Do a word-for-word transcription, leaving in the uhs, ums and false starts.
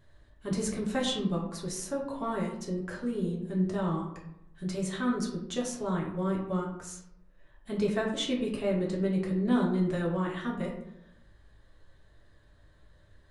And his confession box was so quiet and clean and dark, and his hands were just like white wax. And if ever she became a Dominican nun in their white habit,